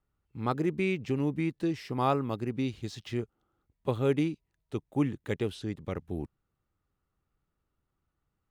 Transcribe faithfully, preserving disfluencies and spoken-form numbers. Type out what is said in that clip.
مغربی، جنوبی تہٕ شمال مغربی حصہٕ چھِ پہٲڑی تہٕ کُلۍ کٔٹیو سۭتۍ بھرپور۔